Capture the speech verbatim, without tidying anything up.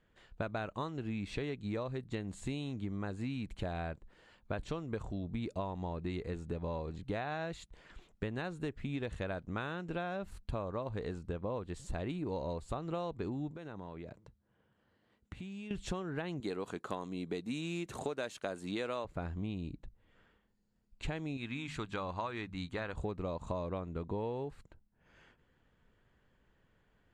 و بر آن ریشه گیاه جنسینگ مزید کرد و چون به خوبی آماده ازدواج گشت به نزد پیر خردمند رفت تا راه ازدواج سریع و آسان را به او بنماید. پیر چون رنگ رخ کامی بدید خودش قضیه را فهمید، کمی ریش و جاهای دیگر خود را خاراند و گفت